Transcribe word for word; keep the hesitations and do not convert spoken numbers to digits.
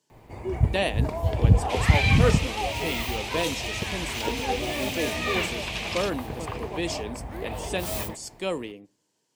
Then, when Cao Cao personally came to avenge his kinsman, Liu Bei's forces burned his provisions and sent him scurrying.